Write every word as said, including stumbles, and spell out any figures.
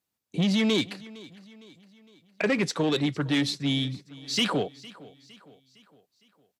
he's unique. I think it's cool that he produced the sequel